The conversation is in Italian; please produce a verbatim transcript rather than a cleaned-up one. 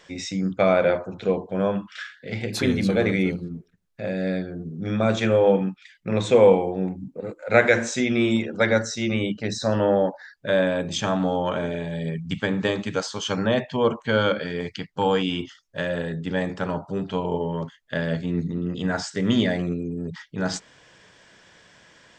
si impara purtroppo, no? E Sì, quindi sì, è magari vero. eh, mi immagino, non lo so, un- ragazzini, ragazzini che sono, eh, diciamo, eh, dipendenti da social network e che poi eh, diventano appunto eh, in, in astemia, in, in